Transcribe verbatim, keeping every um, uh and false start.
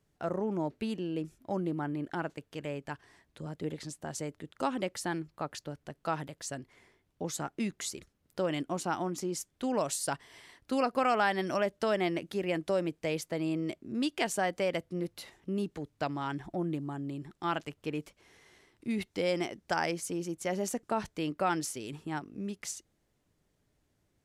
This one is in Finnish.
runopilli, Onnimannin artikkeleita tuhatyhdeksänsataaseitsemänkymmentäkahdeksan kaksituhattakahdeksan osa yksi. Toinen osa on siis tulossa. Tuula Korolainen, olet toinen kirjan toimittajista, niin mikä sai teidät nyt niputtamaan Onnimannin artikkelit yhteen tai siis itse asiassa kahtiin kansiin ja miksi?